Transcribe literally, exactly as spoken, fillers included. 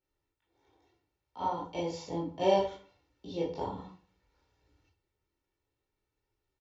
А С М Р еда.